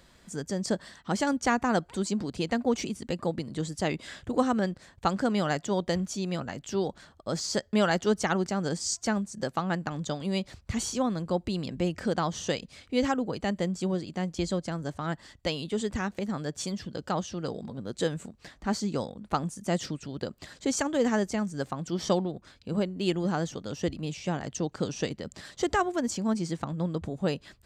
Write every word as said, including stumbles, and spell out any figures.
的政策好像加大了租金补贴，但过去一直被诟病的就是在于，如果他们房客没有来做登记，没有来做呃没有来做加入这样的这样子的方案当中，因为他希望能够避免被课到税，因为他如果一旦登记或者一旦接受这样子的方案，等于就是他非常的清楚的告诉了我们的政府他是有房子在出租的，所以相对他的这样子的房租收入也会列入他的所得税里面需要来做课税的，所以大部分的情况其实房东都不会